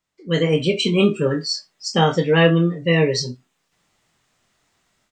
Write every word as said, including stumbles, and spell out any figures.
With Egyptian influence started Roman verism.